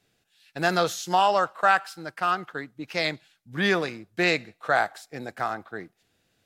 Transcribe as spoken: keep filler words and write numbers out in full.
And then those smaller cracks in the concrete became really big cracks in the concrete.